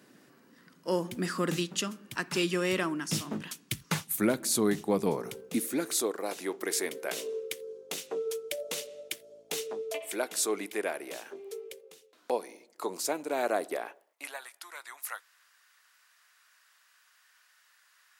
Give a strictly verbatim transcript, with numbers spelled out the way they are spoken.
O, mejor dicho, aquello era una sombra. Flaxo Ecuador y Flaxo Radio presentan Flaxo Literaria. Hoy con Sandra Araya y la lectura de un fragmento.